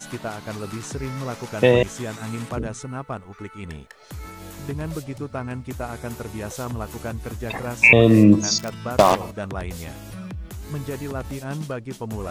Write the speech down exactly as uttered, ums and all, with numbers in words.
kita akan lebih sering melakukan pengisian angin pada senapan uklik ini. Dengan begitu tangan kita akan terbiasa melakukan kerja keras, mengangkat barbel dan lainnya. Menjadi latihan bagi pemula.